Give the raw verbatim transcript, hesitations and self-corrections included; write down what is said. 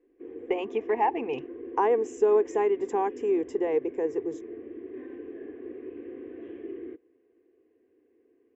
Thank you for having me. I am so excited to talk to you today because it was